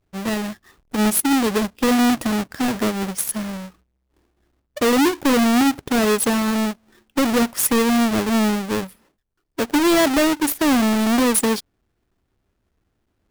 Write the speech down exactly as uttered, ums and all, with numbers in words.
ddala emisinde gya kilomita mukaaga buli ssaawa. Olunaku lwonna okutwaliza wamu lujja kusiiba nga lunyigivu okuviira ddala ku ssaawa mwenda ez'ekiro.